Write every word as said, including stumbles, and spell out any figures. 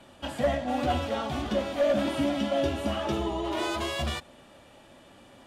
Segura que aún te quiero sin pensar.